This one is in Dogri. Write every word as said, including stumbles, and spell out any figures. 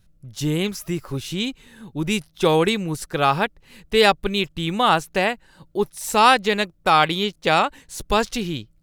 जेम्स दी खुशी, उ'दी चौड़ी मुसकराहट ते अपनी टीमा आस्तै उत्साहजनक ताड़ियें चा स्पश्ट ही।